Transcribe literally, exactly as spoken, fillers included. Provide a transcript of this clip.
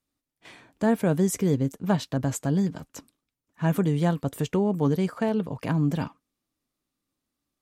Därför har vi skrivit Värsta bästa livet. Här får du hjälp att förstå både dig själv och andra.